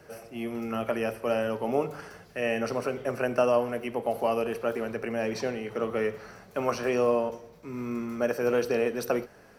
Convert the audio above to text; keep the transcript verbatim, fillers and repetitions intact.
y una calidad fuera de lo común. Eh, nos hemos enfrentado a un equipo con jugadores prácticamente de primera división y creo que hemos sido mmm, merecedores de, de esta victoria.